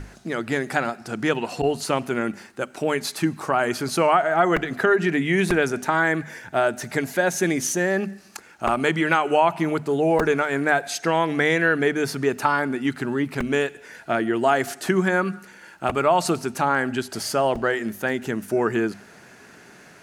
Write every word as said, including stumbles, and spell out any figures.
you know, again, kind of to be able to hold something that points to Christ. And so I, I would encourage you to use it as a time uh, to confess any sin. Uh, maybe you're not walking with the Lord in, in that strong manner. Maybe this would be a time that you can recommit uh, your life to him. Uh, but also it's a time just to celebrate and thank him for his